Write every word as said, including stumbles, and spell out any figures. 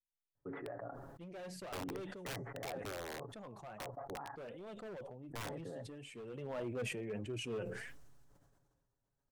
我觉得应该算，因为跟我对就很快，对，因为跟我同一同一时间学的另外一个学员就是